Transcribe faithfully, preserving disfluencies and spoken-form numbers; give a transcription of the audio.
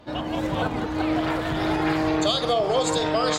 Talk about roasting marshmallows.